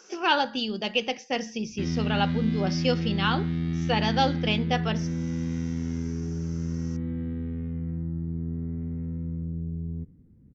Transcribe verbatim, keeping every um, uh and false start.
relatiu d'aquest exercici sobre la puntuació final serà del trenta per cent.